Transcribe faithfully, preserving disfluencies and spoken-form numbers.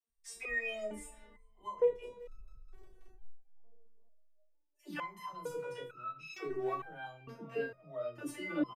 experience, what would it be? Young talents in particular should walk around the world and see them.